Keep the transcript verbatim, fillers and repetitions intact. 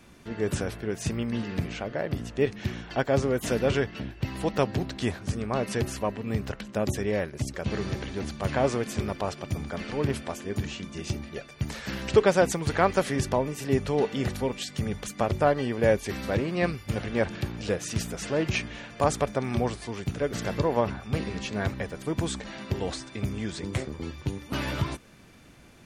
двигается вперед семимильными шагами, и теперь, оказывается, даже фотобудки занимаются этой свободной интерпретацией реальности, которую мне придется показывать на паспортном контроле в последующие десять лет. Что касается музыкантов и исполнителей, то их творческими паспортами являются их творения. Например, для Sister Sledge паспортом может служить трек, с которого мы и начинаем этот выпуск «Lost in Music».